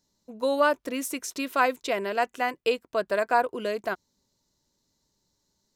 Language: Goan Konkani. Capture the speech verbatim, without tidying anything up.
गोवा थ्री सिक्स्टी फायव्ह चॅनलांतल्यान एक पत्रकार उलयता.